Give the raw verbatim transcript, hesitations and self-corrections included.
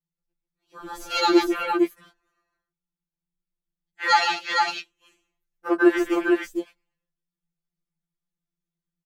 よろしければ知らですか。はいはい。ご苦労してご苦労して。